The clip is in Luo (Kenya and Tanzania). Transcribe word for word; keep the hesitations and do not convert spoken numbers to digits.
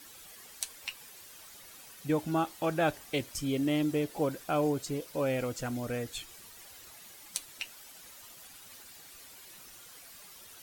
Jok ma odak e tie nembe kod aoche ohero chamo rech.